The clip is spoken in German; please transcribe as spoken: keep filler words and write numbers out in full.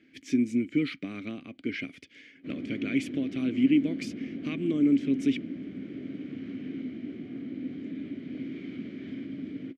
Zinsen für Sparer abgeschafft. Laut Vergleichsportal Verivox haben neunundvierzig